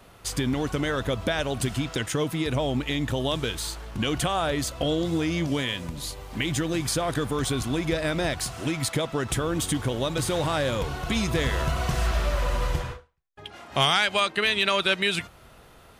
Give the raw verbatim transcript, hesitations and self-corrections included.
In North America battled to keep the trophy at home in Columbus. No ties, only wins. Major League Soccer versus Liga M X. Leagues Cup returns to Columbus, Ohio. Be there. All right, welcome in. You know what that music